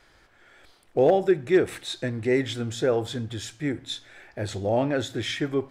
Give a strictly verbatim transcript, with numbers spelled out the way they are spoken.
All the gifts engage themselves in disputes as long as the Shiva